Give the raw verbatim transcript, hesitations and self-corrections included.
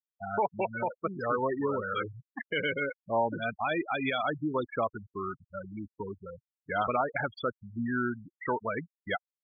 Uh, you are what you wear. Oh man, I, I yeah, I do like shopping for uh, used clothes though. Yeah, but I have such weird short legs. Yeah,